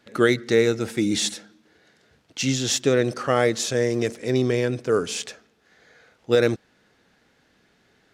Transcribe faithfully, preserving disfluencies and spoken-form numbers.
Great day of the feast, Jesus stood and cried, saying, "If any man thirst, let him